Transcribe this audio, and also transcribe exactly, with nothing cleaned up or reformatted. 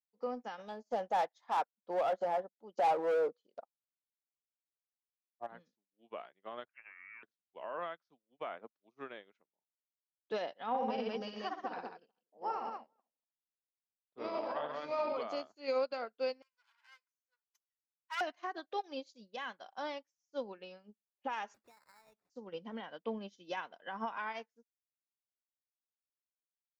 跟咱们现在差不多，而且还是不加 royalty 的。R X 五百、嗯、你刚才看 R X 五百 它不是那个什么。对，然后我没没看法拉利，哇。对，因为我这次有点对那个 还有它的动力是一样的 ，N X 四五零 Plus 跟 R X 四五零 它们俩的动力是一样的，然后 R X